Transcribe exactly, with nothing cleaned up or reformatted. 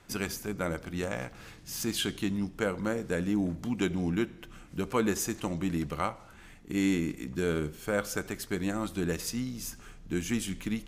Rester dans la prière, c'est ce qui nous permet d'aller au bout de nos luttes, de ne pas laisser tomber les bras et de faire cette expérience de l'assise de Jésus-Christ